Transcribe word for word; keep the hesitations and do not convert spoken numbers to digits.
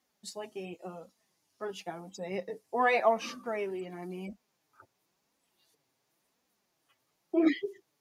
Just like a uh, British guy would say it. Or a Australian, I mean.